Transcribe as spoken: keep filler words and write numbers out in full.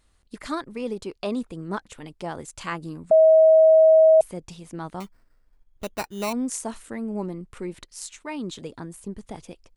You can't really do anything much when a girl is tagging you, he said to his mother. But that long-suffering woman proved strangely unsympathetic.